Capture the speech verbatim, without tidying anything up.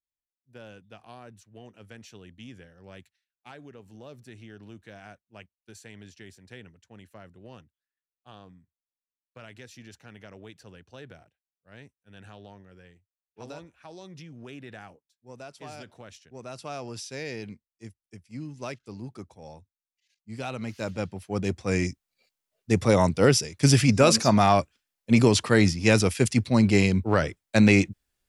the the odds won't eventually be there. Like, I would have loved to hear Luka at like the same as Jason Tatum at twenty-five to one. Um, but I guess you just kind of got to wait till they play bad, right? And then how long are they? How well, that, long? How long do you wait it out? Well, that's why is the question. Well, that's why I was saying if if you like the Luka call, you got to make that bet before they play. They play on Thursday, because if he does come out and he goes crazy, he has a fifty point game, right? And they